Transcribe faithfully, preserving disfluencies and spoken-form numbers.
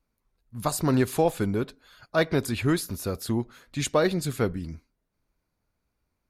Was man hier vorfindet, eignet sich höchstens dazu, die Speichen zu verbiegen.